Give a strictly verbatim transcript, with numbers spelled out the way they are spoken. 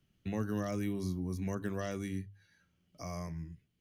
Morgan Rielly was was Morgan Rielly. Um,